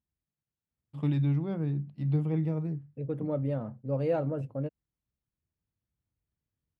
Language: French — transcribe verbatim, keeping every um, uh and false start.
Entre les deux joueurs et il devrait le garder. Écoute-moi bien. L'Oréal, moi, je connais.